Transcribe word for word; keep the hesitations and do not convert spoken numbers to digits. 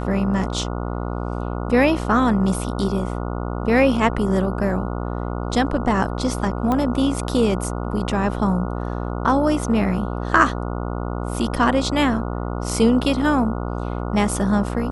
very much. Very fond, Missy Edith. Very happy little girl. Jump about just like one of these kids we drive home. Always merry. Ha! See cottage now. Soon get home. Massa Humphrey.